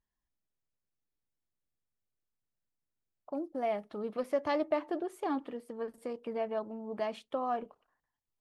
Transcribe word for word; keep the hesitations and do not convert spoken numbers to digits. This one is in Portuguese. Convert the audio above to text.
Completo. E você está ali perto do centro, se você quiser ver algum lugar histórico.